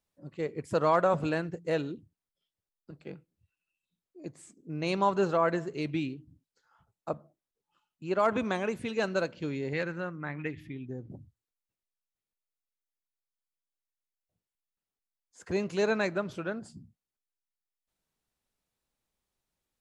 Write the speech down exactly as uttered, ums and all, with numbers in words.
Okay, it's a rod of length L. Okay, its name of this rod is A B. अब ये rod भी magnetic field के अंदर रखी हुई है. Here is a magnetic field there. Screen clear है ना एकदम students?